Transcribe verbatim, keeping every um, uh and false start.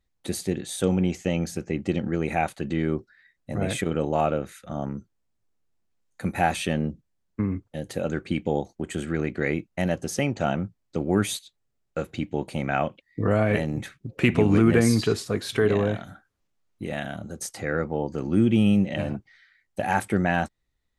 just did so many things that they didn't really have to do. And right. they showed a lot of um, compassion mm. to other people, which was really great. And at the same time, the worst of people came out. Right. And people looting just like straight yeah, away. Yeah, that's terrible. The looting and yeah. the aftermath